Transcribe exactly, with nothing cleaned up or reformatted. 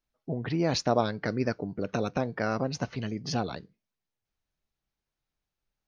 Hongria estava en camí de completar la tanca abans de finalitzar l'any.